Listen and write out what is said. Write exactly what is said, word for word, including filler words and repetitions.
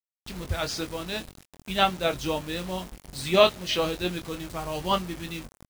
که متاسفانه این هم در جامعه ما زیاد مشاهده میکنیم، فراوان میبینیم